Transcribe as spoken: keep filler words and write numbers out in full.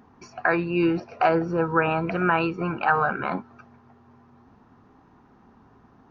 are used as a randomizing element.